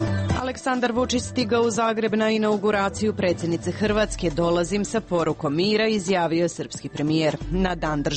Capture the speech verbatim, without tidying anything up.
Aleksandar Vučić stigao u Zagreb na inauguraciju predsjednice Hrvatske. Dolazim sa porukom mira, izjavio je srpski premijer. Na dan